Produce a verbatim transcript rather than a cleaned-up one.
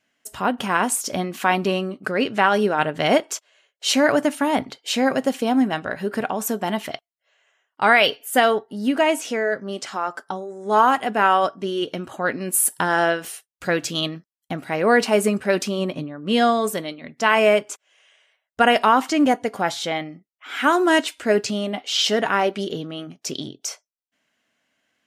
podcast and finding great value out of it, share it with a friend, share it with a family member who could also benefit. All right, so you guys hear me talk a lot about the importance of protein and prioritizing protein in your meals and in your diet, but I often get the question, how much protein should I be aiming to eat?